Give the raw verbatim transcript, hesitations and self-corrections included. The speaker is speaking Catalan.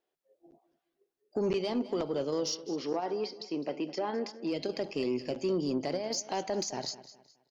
Convidem col·laboradors, usuaris, simpatitzants i a tot aquell que tingui interès a atansar-se.